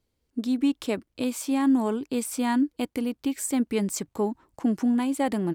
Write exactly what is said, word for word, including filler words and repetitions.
गिबिखेब एशियान अल एशियान एथलेटिक्स चेम्पियनशिपखौ खुंफुंनाय जादोंमोन।